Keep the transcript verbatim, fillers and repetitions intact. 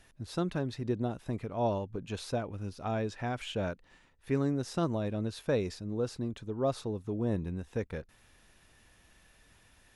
And sometimes he did not think at all, but just sat with his eyes half shut, feeling the sunlight on his face and listening to the rustle of the wind in the thicket.